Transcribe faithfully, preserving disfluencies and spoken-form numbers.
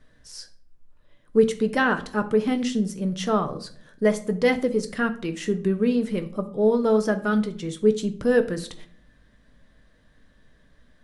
which begat apprehensions in Charles, lest the death of his captive should bereave him of all those advantages which he purposed